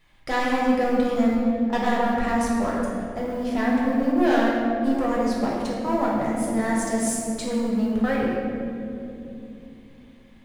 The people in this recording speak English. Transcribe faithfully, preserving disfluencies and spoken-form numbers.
Guy had to go to him about our passports, and when he found who we were, he brought his wife to call on us and asked us to an evening party.